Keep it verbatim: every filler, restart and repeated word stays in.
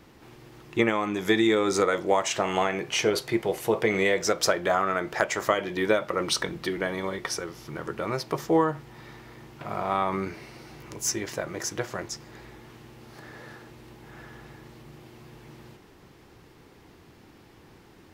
You know, in the videos that I've watched online, it shows people flipping the eggs upside down, and I'm petrified to do that, but I'm just going to do it anyway because I've never done this before. Um, let's see if that makes a difference.